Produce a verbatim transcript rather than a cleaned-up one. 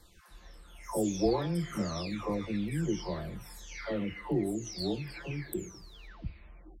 A wise man buys a new device and a fool won't take it.